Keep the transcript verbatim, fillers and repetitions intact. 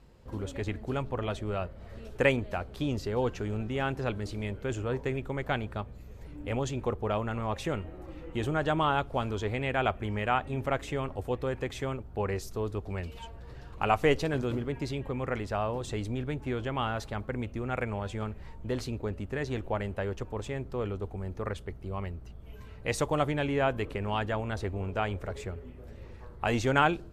Los que circulan por la ciudad treinta, quince, ocho y un día antes al vencimiento de su suerte técnico-mecánica, hemos incorporado una nueva acción y es una llamada cuando se genera la primera infracción o fotodetección por estos documentos. A la fecha, en el dos mil veinticinco, hemos realizado seis mil veintidós llamadas que han permitido una renovación del cincuenta y tres y el cuarenta y ocho por ciento de los documentos respectivamente. Esto con la finalidad de que no haya una segunda infracción. Adicional,